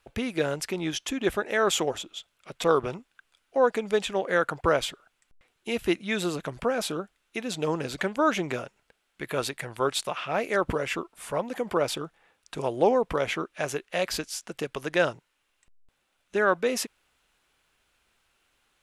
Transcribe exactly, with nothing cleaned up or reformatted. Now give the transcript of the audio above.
P-guns can use two different air sources, a turbine or a conventional air compressor. If it uses a compressor, it is known as a conversion gun because it converts the high air pressure from the compressor to a lower pressure as it exits the tip of the gun. There are basic